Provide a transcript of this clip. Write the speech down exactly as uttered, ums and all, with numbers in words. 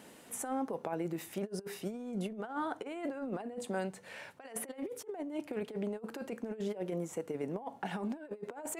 pour parler de philosophie, d'humain et de management. Voilà, c'est la huitième année que le cabinet Octo Technologies organise cet événement, alors ne rêvez pas, c'est